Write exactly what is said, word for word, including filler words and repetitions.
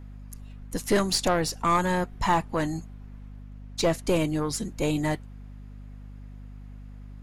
The film stars Anna Paquin, Jeff Daniels, and Dana